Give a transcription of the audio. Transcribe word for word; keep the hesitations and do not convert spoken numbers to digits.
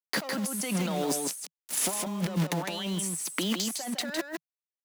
code signals from the brain speech center